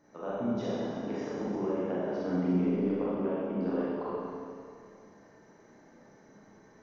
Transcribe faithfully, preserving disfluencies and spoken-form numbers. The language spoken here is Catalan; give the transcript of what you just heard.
L'edat mitjana aquesta popularitat es mantingué i ha perdurat fins a l'època moderna.